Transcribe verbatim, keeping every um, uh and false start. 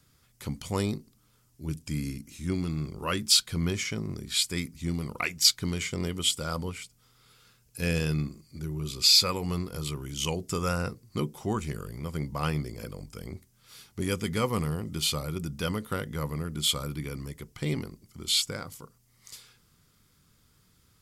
complaint with the Human Rights Commission, the State Human Rights Commission they've established, and there was a settlement as a result of that. No court hearing, nothing binding, I don't think. But yet the governor decided, the Democrat governor decided to go ahead and make a payment for this staffer.